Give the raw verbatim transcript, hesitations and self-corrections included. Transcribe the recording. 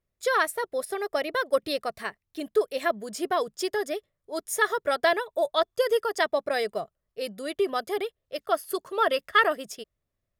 ଉଚ୍ଚ ଆଶା ପୋଷଣ କରିବା ଗୋଟିଏ କଥା, କିନ୍ତୁ ଏହା ବୁଝିବା ଉଚିତ ଯେ ଉତ୍ସାହ ପ୍ରଦାନ ଓ ଅତ୍ୟଧିକ ଚାପ ପ୍ରୟୋଗ, ଏ ଦୁଇଟି ମଧ୍ୟରେ ଏକ ସୂକ୍ଷ୍ମ ରେଖା ରହିଛି।